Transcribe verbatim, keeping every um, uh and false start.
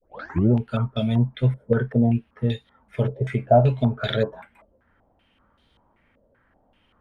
Un campamento fuertemente fortificado con carretas.